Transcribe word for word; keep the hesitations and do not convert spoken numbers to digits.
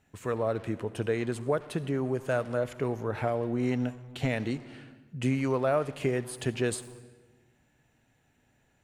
for a lot of people today. It is what to do with that leftover Halloween candy. Do you allow the kids to just